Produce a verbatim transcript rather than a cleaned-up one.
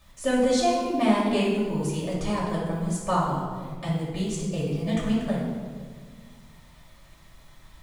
So the Shaggy Man gave the Woozy a tablet from his bottle, and the beast ate it in a twinkling.